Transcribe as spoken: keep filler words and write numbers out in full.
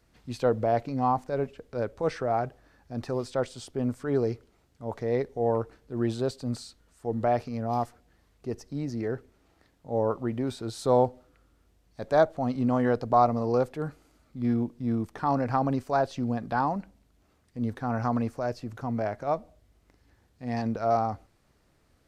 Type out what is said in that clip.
You start backing off that, that push rod until it starts to spin freely, okay, or the resistance for backing it off gets easier or reduces. So at that point, you know you're at the bottom of the lifter. You, you've counted how many flats you went down, and you've counted how many flats you've come back up. And uh,